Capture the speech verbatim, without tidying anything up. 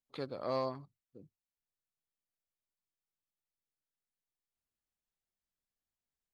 كده اه.